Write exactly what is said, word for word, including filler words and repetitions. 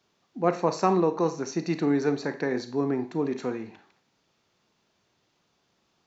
But for some locals, the city tourism sector is booming too literally.